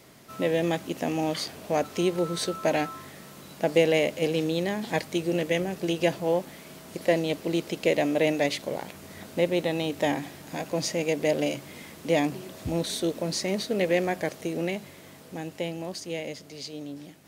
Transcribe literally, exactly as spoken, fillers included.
Nebema quitamos o ativo uso para tabela elimina artigo nebema liga ho itania política da merenda escolar. Nebe da neita consegue bele diang musu consenso nebema artigo ne mantemos ya es dizininha.